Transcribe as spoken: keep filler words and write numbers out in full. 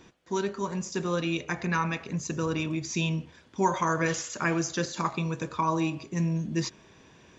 political instability, economic instability. We've seen poor harvests. I was just talking with a colleague in this